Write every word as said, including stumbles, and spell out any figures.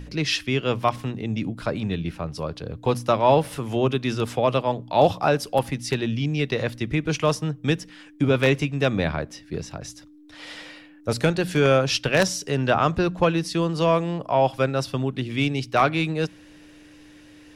schwere Waffen in die Ukraine liefern sollte. Kurz darauf wurde diese Forderung auch als offizielle Linie der F D P beschlossen, mit überwältigender Mehrheit, wie es heißt. Das könnte für Stress in der Ampelkoalition sorgen, auch wenn das vermutlich wenig dagegen ist.